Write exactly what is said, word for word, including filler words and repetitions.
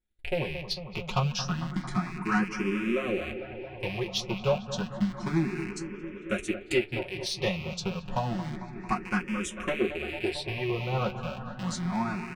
point, the country became gradually lower, from which the doctor concluded that it did not extend to the pole, but that most probably this new America was an island.